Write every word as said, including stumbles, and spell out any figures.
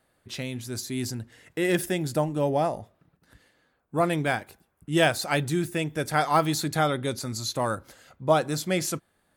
change this season if things don't go well. Running back. Yes, I do think that Ty- obviously Tyler Goodson's a starter, but this may surprise